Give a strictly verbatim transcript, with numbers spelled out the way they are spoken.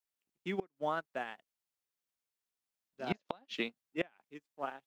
he would want that. that. He's flashy. Yeah, he's flashy.